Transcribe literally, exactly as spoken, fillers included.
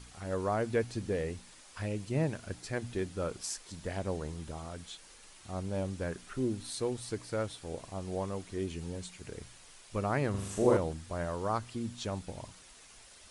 I arrived at today, I again attempted the skedaddling dodge on them that proved so successful on one occasion yesterday, but I am foiled by a rocky jump-off.